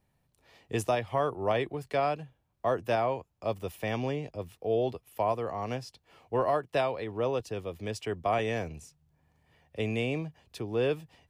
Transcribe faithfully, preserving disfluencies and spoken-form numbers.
Is thy heart right with God? Art thou of the family of old Father Honest, or art thou a relative of Mister By-Ends? A name to live